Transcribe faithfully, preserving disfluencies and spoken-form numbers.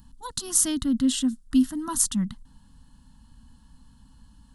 What do you say to a dish of beef and mustard?